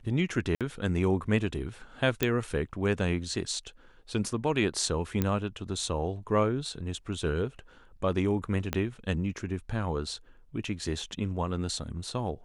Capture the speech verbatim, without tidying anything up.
The nutritive and the augmentative have their effect where they exist, since the body itself united to the soul grows and is preserved by the augmentative and nutritive powers which exist in one and the same soul.